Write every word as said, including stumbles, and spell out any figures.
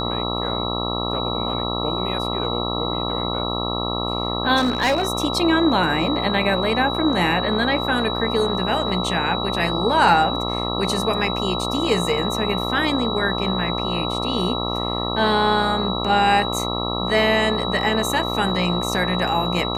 to make um, double the money. Well, let me ask you though, what, what were you doing, Beth? Um, I was teaching online, and I got laid off from that, and then I found a curriculum development job, which I loved, which is what my P H D is in, so I could finally work in my P H D. Um, but then the N S F funding started to all get